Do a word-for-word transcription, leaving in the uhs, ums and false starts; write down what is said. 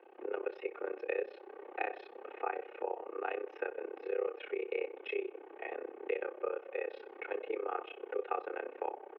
Number sequence is S five four nine seven zero three eight G and date of birth is twenty March two thousand four.